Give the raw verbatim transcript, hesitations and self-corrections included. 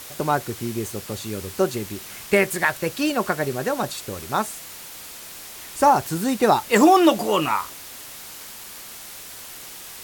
アットマーク ティービーエスドットシーオードットジェーピー 哲学的の係までお待ちしております。さあ続いては絵本のコーナー。